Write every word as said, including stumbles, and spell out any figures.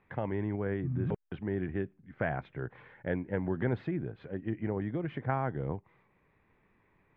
come anyway. This just made it hit faster, and and we're going to see this. You, you know, you go to Chicago,